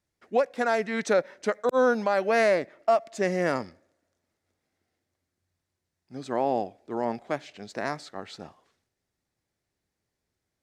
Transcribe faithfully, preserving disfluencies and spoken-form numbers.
What can I do to, to earn my way up to Him? And those are all the wrong questions to ask ourselves.